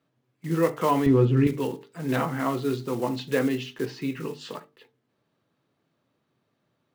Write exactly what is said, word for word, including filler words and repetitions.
Urakami was rebuilt and now houses the once damaged cathedral site.